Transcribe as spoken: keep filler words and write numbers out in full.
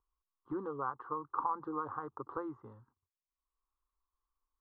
unilateral condylar hyperplasia.